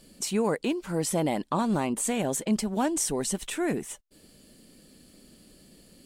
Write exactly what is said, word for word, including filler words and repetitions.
your in-person and online sales into one source of truth.